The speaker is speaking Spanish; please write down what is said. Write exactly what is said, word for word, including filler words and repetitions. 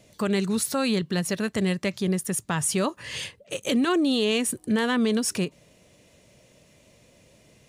con el gusto y el placer de tenerte aquí en este espacio. Eh, Noni es nada menos que